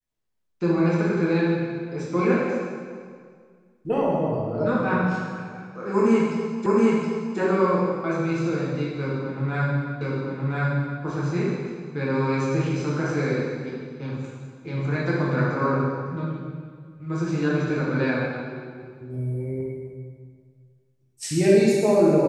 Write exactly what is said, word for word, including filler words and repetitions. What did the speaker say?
¿Te molesta que te den spoilers? No, no, No, adelante. ah, según y, según y ya lo has visto en TikTok o en una, o en una cosa así, pero este Hisoka se e- enf- enfrenta contra Crollo. No, no sé si ya viste la pelea. Mm, sí he visto lo,